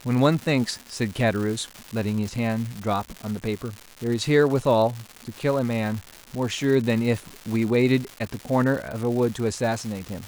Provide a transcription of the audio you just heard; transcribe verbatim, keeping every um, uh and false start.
"When one thinks," said Caderousse, letting his hand drop on the paper, "there is here withal to kill a man more sure than if we waited at the corner of a wood to assassinate him.